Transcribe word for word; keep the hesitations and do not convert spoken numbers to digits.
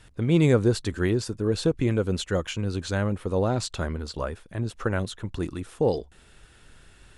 The meaning of this decree is that the recipient of instruction is examined for the last time in his life and is pronounced completely full.